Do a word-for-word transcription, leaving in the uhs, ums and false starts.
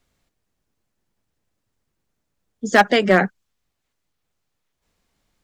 Desapegar.